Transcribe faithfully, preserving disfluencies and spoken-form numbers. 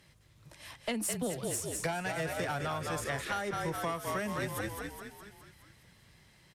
In sports, Ghana F A announces a high-profile friendly